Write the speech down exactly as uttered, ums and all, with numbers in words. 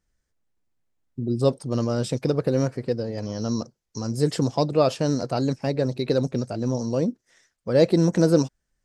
بالظبط، ما انا عشان كده بكلمك في كده. يعني انا ما ما انزلش محاضرة عشان اتعلم حاجة، انا كده كده ممكن اتعلمها اونلاين، ولكن ممكن انزل